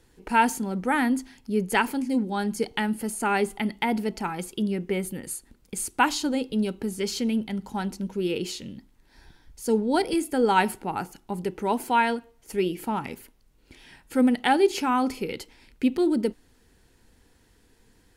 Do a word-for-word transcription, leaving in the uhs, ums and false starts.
Personal brand, you definitely want to emphasize and advertise in your business, especially in your positioning and content creation. So what is the life path of the profile three five? From an early childhood, people with the